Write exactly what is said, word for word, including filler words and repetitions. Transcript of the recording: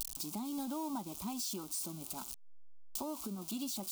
時代のローマで大使を務めた。多くのギリシャ